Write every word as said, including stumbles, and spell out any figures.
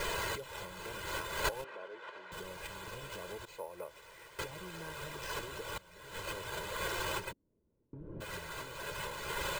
یا خواندن سوال برای پیدا کردن جواب سوالات. در این مرحله شروع به